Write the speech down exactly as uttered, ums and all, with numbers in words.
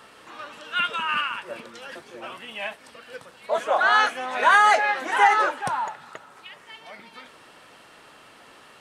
Poszło! Daj! Nie zejdę!